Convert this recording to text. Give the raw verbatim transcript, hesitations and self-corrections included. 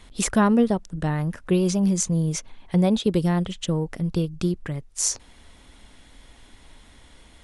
He scrambled up the bank, grazing his knees, and then she began to choke and take deep breaths.